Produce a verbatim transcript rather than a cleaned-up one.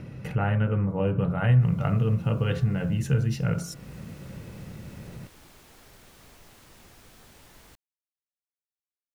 kleineren Räubereien und anderen Verbrechen erwies er sich als